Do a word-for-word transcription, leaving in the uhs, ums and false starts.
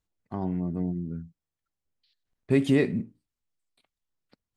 Anladım, anladım. Peki